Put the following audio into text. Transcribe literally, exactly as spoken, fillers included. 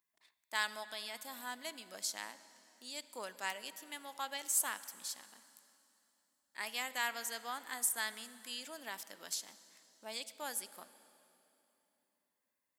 در موقعیت حمله می باشد، یک گل برای تیم مقابل ثبت می شود. اگر دروازه‌بان از زمین بیرون رفته باشد و یک بازیکن